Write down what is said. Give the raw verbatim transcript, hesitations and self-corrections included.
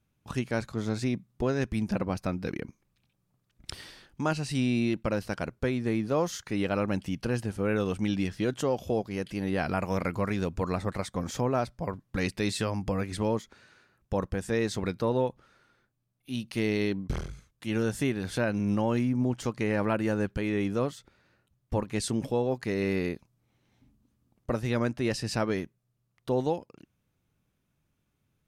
lógicas, cosas así, puede pintar bastante bien. Más así para destacar, Payday dos, que llegará el veintitrés de febrero de dos mil dieciocho, juego que ya tiene ya largo recorrido por las otras consolas, por PlayStation, por Xbox, por P C sobre todo, y que, pff, quiero decir, o sea, no hay mucho que hablar ya de Payday dos, porque es un juego que prácticamente ya se sabe todo,